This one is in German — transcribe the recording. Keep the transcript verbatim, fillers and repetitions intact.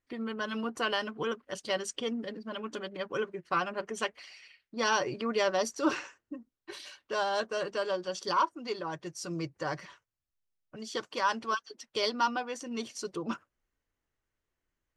bin mit meiner Mutter allein auf Urlaub, als kleines Kind, dann ist meine Mutter mit mir auf Urlaub gefahren und hat gesagt, ja, Julia, weißt du, da, da, da, da schlafen die Leute zum Mittag. Und ich habe geantwortet, gell, Mama, wir sind nicht so dumm.